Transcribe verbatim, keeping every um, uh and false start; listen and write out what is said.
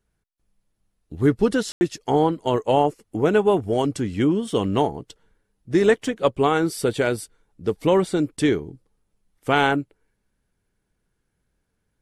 We put a switch on or off whenever want to use or not the electric appliance such as the fluorescent tube, fan,